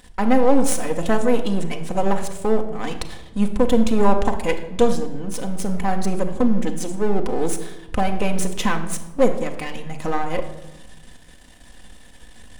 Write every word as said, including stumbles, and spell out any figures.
I know also that every evening for the last fortnight you've put into your pocket dozens and sometimes even hundreds of roubles playing games of chance with Yevgeny Nikolaevich.